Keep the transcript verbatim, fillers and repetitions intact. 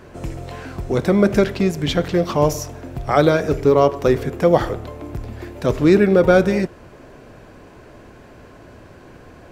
وتم التركيز بشكل خاص على اضطراب طيف التوحد، تطوير المبادئ